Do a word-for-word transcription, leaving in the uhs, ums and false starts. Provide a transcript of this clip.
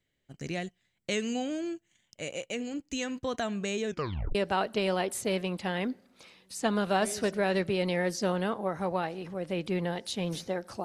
material en un, eh, en un tiempo tan bello. About daylight saving time. Some of us would rather be in Arizona or Hawaii, where they do not change their clock.